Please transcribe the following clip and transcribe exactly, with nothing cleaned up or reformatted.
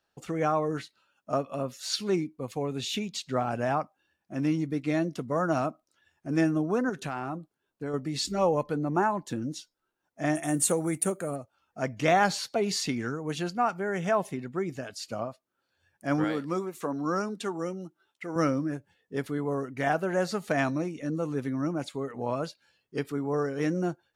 three hours of, of sleep before the sheets dried out, and then you begin to burn up. And then in the wintertime, there would be snow up in the mountains. And, and so we took a, a gas space heater, which is not very healthy to breathe that stuff. And we right. would move it from room to room to room. If, if we were gathered as a family in the living room, that's where it was. If we were in the